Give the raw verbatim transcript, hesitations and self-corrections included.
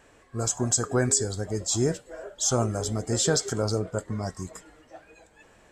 Les conseqüències d'aquest gir són les mateixes que les del pragmàtic.